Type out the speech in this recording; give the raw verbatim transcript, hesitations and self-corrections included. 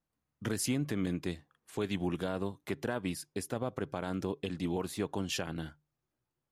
Recientemente, fue divulgado que Travis estaba preparando el divorcio con Shanna.